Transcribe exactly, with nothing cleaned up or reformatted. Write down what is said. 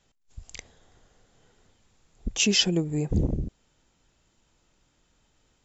чиж о любви